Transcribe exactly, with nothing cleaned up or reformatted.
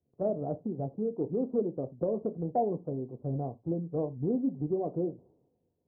तर राशि राखिएको यो सोले त दर्शक नै पाउन सकेको छैन। फिल्म र म्युजिक भिडियोमा क्रेज